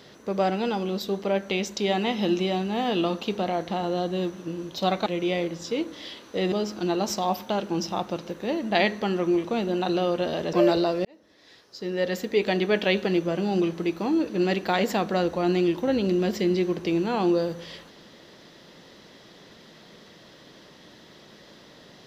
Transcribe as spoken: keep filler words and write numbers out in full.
இப்போ பாருங்கள், நம்மளுக்கு சூப்பராக டேஸ்டியான ஹெல்த்தியான லௌக்கி பராட்டா, அதாவது சொரக்காய் ரெடி ஆகிடுச்சு. இது நல்லா சாஃப்டாக இருக்கும் சாப்பிட்றதுக்கு. டயட் பண்ணுறவங்களுக்கும் இது நல்ல ஒரு ரெசிபி நல்லாவே. ஸோ இந்த ரெசிபியை கண்டிப்பாக ட்ரை பண்ணி பாருங்கள், உங்களுக்கு பிடிக்கும். இது மாதிரி காய் சாப்பிடாத குழந்தைங்களுக்கு கூட நீங்கள் இந்த மாதிரி செஞ்சு கொடுத்தீங்கன்னா அவங்க